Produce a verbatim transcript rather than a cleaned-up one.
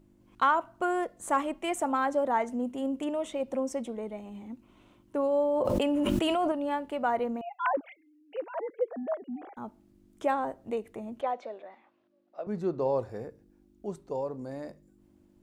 आप साहित्य, समाज और राजनीति इन तीनों क्षेत्रों से जुड़े रहे हैं, तो इन तीनों दुनिया के बारे में आप क्या देखते हैं, क्या चल रहा है? अभी जो दौर है उस दौर में